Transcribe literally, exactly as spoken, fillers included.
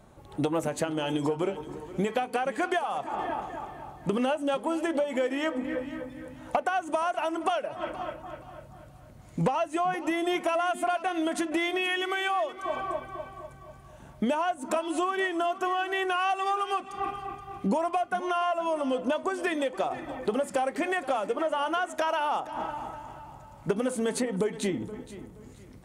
दोपनस अच्छा म्यान गोबर निकाह कर ब्या दोपनस मे कुछ दी बे गरीब अताज बाज अनपढ़ बाज यो दीनी क्लास रटन मे दीनी इल्म यो मे हज कमजोरी नौतवानी नाल वोलमुत गुरबत नाल वोलमुत मे कुछ दी निकाह दोपनस कर निकाह दोपनस आनाज कर दोपनस मे बच्ची